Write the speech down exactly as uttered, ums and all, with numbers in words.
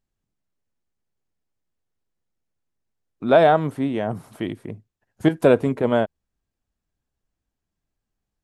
لا يا عم، في يا عم، في في في ال تلاتين كمان.